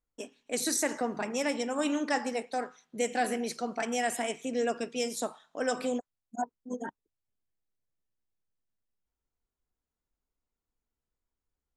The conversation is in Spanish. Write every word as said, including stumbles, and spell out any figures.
Eso es ser compañera. Yo no voy nunca al director detrás de mis compañeras a decirle lo que pienso o lo que uno...